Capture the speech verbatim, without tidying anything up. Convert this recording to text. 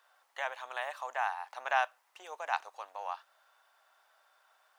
แกไปทำอะไรให้เขาด่าธรรมดาพี่เขาก็ด่าทุกคนปะวะ